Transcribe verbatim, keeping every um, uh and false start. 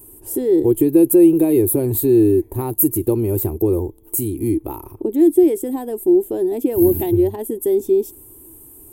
是，我觉得这应该也算是他自己都没有想过的际遇吧。我觉得这也是他的福分，而且我感觉他是真心